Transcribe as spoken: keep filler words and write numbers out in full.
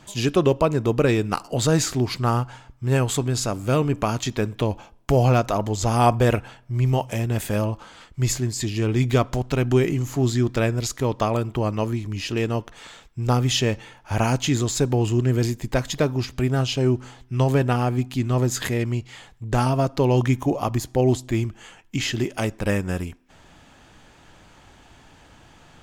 Že to dopadne dobre je naozaj slušná. Mne osobne sa veľmi páči tento pohľad alebo záber mimo en ef el. Myslím si, že liga potrebuje infúziu trénerského talentu a nových myšlienok. Navyše hráči so sebou z univerzity tak či tak už prinášajú nové návyky, nové schémy. Dáva to logiku, aby spolu s tým išli aj tréneri.